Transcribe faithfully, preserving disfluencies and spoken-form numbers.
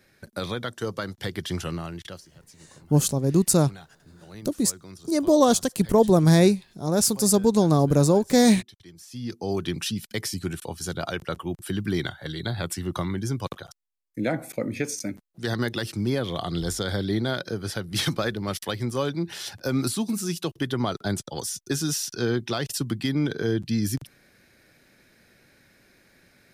Redakteur beim Packaging Journal. Ich darf Sie herzlich willkommen. Vošla vedúca. To by nebolo až taký problém, hej, ale ja som to zabudol na obrazovke. Dem C E O, dem Chief Executive Officer der Allplan Group, Philipp Lehner. Herr Lehner, herzlich willkommen in diesem Podcast. Vielen Dank, freut mich jetzt zu sein. Wir haben ja gleich mehrere Anlässe, Herr Lehner, äh, weshalb wir beide mal sprechen sollten. Ähm, suchen Sie sich doch bitte mal eins aus. Ist es äh, gleich zu Beginn äh, die siebte